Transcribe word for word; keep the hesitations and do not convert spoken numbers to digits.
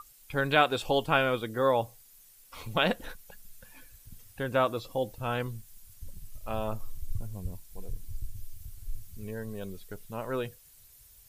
Turns out this whole time I was a girl. What? Turns out this whole time, uh, I don't know, whatever. I'm nearing the end of the script. Not really,